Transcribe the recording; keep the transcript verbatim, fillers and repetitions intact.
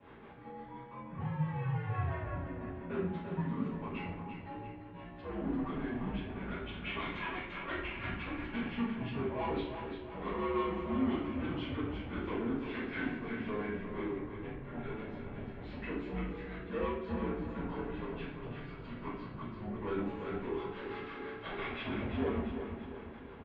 Weil es einfach